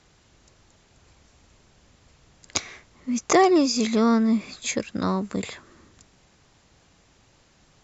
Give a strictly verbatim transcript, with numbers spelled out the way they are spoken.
виталий зеленый чернобыль